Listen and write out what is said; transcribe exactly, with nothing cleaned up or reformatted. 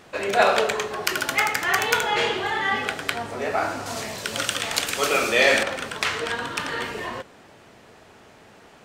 Tinggal tuh. Lihat Pak. Bener deh.